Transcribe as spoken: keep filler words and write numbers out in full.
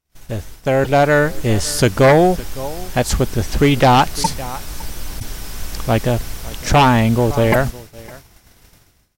The third letter is Sagol. That's with the three dots, like a triangle there.